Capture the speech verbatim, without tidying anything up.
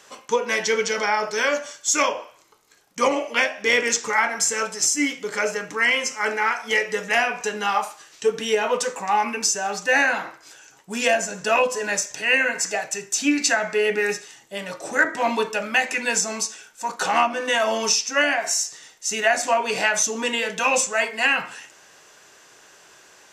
putting that jibber jabber out there. So don't let babies cry themselves to sleep because their brains are not yet developed enough to be able to calm themselves down. We as adults and as parents got to teach our babies and equip them with the mechanisms for calming their own stress. See, that's why we have so many adults right now